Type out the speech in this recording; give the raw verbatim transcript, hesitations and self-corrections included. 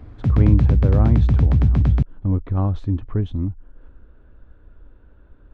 The queens had their eyes torn out and were cast into prison.